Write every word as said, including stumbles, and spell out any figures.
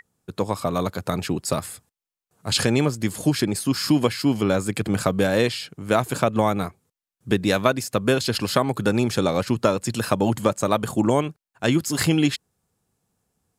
בתוך החלל הקטן שהוצף. השכנים אז דיווחו שניסו שוב ושוב להזיק את מכבי האש, ואף אחד לא ענה. בדיעבד הסתבר ששלושה מוקדנים של הרשות הארצית לכבאות והצלה בחולון היו צריכים להשתתף.